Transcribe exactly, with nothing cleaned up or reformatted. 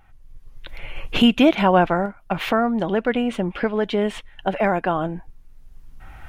He did, however, affirm the liberties and privileges of Aragon.